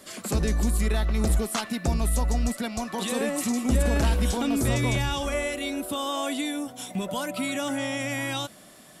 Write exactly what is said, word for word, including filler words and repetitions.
सधैँ खुसी राख्ने उसको साथी बन्न सकौँ उसले मन पर्छ रे जुन उसको राती बन्न सकौँ Baby I'm waiting for you म पर्खिरहे